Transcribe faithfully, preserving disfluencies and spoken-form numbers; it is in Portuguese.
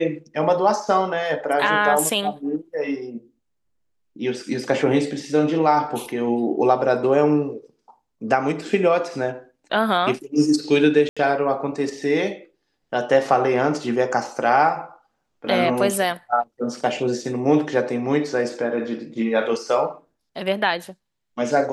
é uma doação, né? Para Ah, ajudar uma sim. família e, e, os, e os cachorrinhos precisam de lar, porque o, o labrador é um, dá muitos filhotes, né? E Aham. pelo descuido deixaram acontecer. Eu até falei antes, devia castrar, para É, não pois é. ter uns cachorros assim no mundo, que já tem muitos à espera de, de adoção. É verdade. Mas